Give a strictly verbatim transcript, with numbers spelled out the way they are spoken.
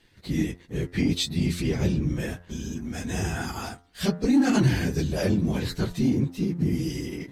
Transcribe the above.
بي اتش دي في علم المناعة. خبرينا عن هذا العلم وهل اخترتيه انت ب